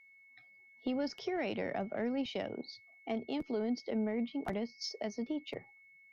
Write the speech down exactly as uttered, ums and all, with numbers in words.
He was curator of early shows, and influenced emerging artists as a teacher.